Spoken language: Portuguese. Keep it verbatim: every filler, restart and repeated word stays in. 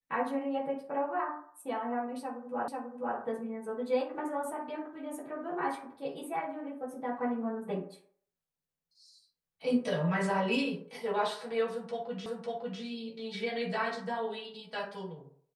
A Júlia ia ter que provar se ela realmente estava do lado, estava do lado das meninas ou do Jake, mas ela sabia que podia ser problemático, porque e se a Júlia fosse dar com a língua nos dentes? Então, mas ali eu acho que também houve um pouco de, um pouco de, de ingenuidade da Winnie e da Tolu.